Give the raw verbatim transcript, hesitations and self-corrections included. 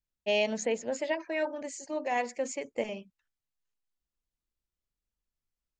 É, não sei se você já foi em algum desses lugares que eu citei.